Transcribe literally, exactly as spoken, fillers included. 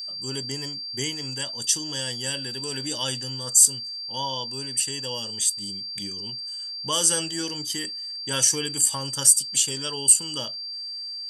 böyle benim beynimde açılmayan yerleri böyle bir aydınlatsın. Aa, böyle bir şey de varmış diyeyim diyorum. Bazen diyorum ki ya şöyle bir fantastik bir şeyler olsun da